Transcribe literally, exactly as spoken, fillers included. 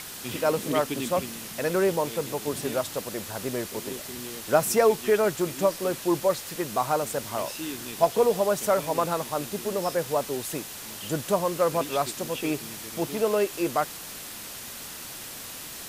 ঠিক আলোচনাৰ পিছত এনেদৰেই মন্তব্য কৰিছিল ৰাষ্ট্ৰপতি ভ্লাদিমিৰ পুটিনে ৰাছিয়া ইউক্ৰেইনৰ যুদ্ধক লৈ পূৰ্বৰ স্থিতিত বাহাল আছে ভাৰত সকলো সমস্যাৰ সমাধান শান্তিপূৰ্ণভাৱে হোৱাটো উচিত যুদ্ধ সন্দৰ্ভত ৰাষ্ট্ৰপতি পুটিনলৈ এই বাৰ্তা